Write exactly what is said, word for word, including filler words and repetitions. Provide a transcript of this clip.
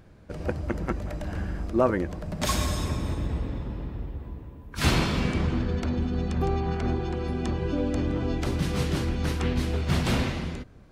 Loving it.